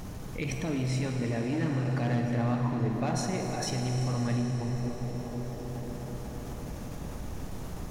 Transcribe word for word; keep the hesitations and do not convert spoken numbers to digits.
Esta visión de la vida marcará el trabajo de Pace hacia el informalismo.